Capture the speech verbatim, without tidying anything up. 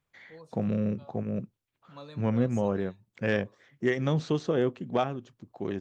Poxa, que como, um- legal. como Uma uma memória. lembrança, né? É. E aí não sou só eu que guardo tipo de coisa.